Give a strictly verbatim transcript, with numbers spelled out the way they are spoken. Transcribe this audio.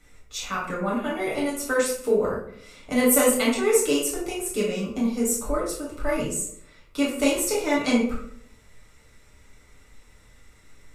chapter one hundred, and it's verse four. And it says, enter his gates with thanksgiving and his courts with praise. Give thanks to him and